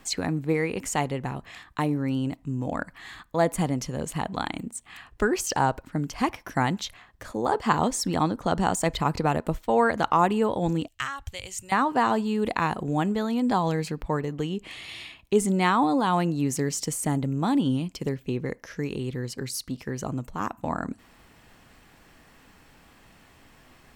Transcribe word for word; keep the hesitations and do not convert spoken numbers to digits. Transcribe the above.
who I'm very excited about, Irene Moore. Let's head into those headlines. First up, from TechCrunch, Clubhouse. We all know Clubhouse. I've talked about it before. The audio-only app that is now valued at one billion dollars reportedly is now allowing users to send money to their favorite creators or speakers on the platform.